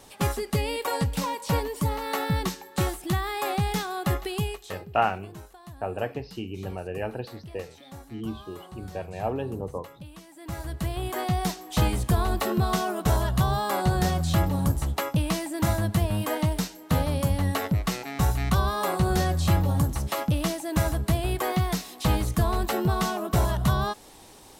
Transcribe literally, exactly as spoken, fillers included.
Per tant, caldrà que siguin de materials resistents, llisos, impermeables i no tòxics.